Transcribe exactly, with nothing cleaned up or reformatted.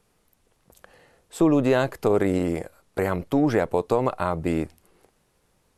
Sú ľudia, ktorí priam túžia potom, aby